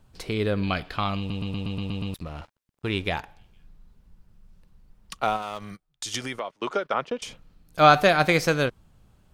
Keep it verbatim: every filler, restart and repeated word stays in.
Tatum, Mike Conley. Who do you got? Um, did you leave off Luka Doncic? Oh, I think I think I said that.